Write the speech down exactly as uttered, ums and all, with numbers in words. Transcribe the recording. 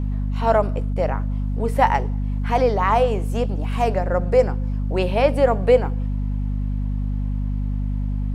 حرم الترع وسأل هل اللي عايز يبني حاجة لربنا ويهادي ربنا